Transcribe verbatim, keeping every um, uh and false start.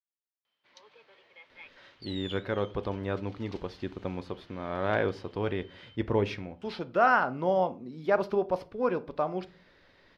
И Джек потом не одну книгу посвятит этому, собственно, Раю, Сатори и прочему. Слушай, да, но я бы с тобой поспорил, потому что...